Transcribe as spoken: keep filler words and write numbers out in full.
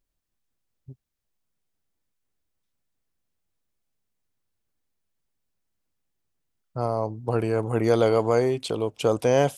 हाँ, बढ़िया बढ़िया लगा भाई। चलो अब चलते हैं।